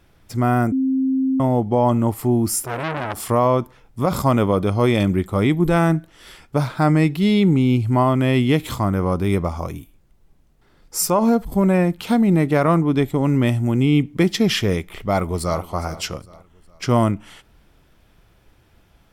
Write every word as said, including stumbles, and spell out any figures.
من و با نفوذترین افراد و خانواده های امریکایی بودند و همگی میهمان یک خانواده بهایی. صاحب خونه کمی نگران بوده که اون مهمونی به چه شکل برگزار خواهد شد، چون